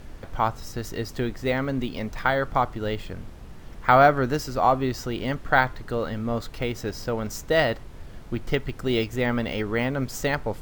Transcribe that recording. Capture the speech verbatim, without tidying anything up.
hypothesis is to examine the entire population. However, this is obviously impractical in most cases, so instead, we typically examine a random sample